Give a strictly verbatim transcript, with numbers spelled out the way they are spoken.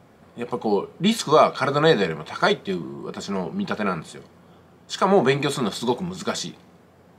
やっぱこうリスクは体のエイドよりも高いっていう私の見立てなんですよ。しかも勉強するのはすごく難しい。